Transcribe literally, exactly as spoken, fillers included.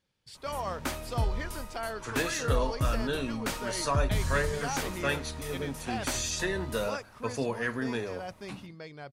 Star, so his entire traditional uh, new recite prayers of thanksgiving to Shinda before every meal. I think he may not